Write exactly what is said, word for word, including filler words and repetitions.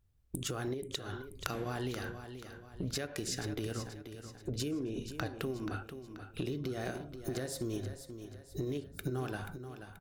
Juanita Tawalia, Jackie Sandiro, Jimmy Katumba, Lydia Jasmine, Nick Nola.